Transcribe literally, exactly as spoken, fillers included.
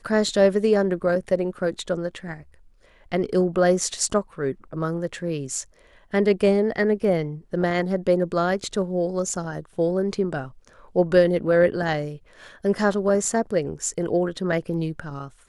crashed over the undergrowth that encroached on the track, an ill-blazed stock root among the trees, and again and again the man had been obliged to haul aside fallen timber, or burn it where it lay, and cut away saplings in order to make a new path.